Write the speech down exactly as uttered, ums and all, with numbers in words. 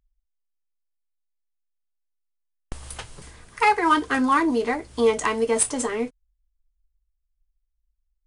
Hi everyone, I'm Lauren Meter and I'm the guest designer.